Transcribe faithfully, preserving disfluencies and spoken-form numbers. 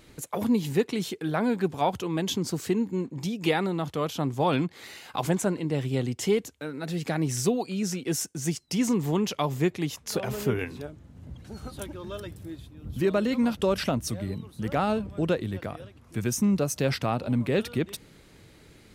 Ist auch nicht wirklich lange gebraucht, um Menschen zu finden, die gerne nach Deutschland wollen. Auch wenn es dann in der Realität äh, natürlich gar nicht so easy ist, sich diesen Wunsch auch wirklich zu erfüllen. Wir überlegen, nach Deutschland zu gehen, legal oder illegal. Wir wissen, dass der Staat einem Geld gibt,